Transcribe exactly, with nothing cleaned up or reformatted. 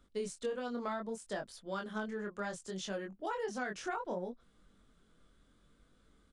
They stood on the marble steps, one hundred abreast, and shouted, "What is our trouble?"